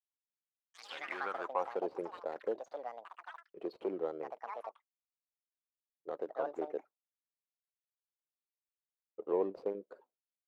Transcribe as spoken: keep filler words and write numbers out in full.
User repository started. It is still running. Not yet completed. Role sync